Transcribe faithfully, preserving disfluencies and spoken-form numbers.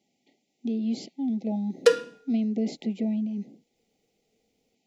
they use Angklong members to join them.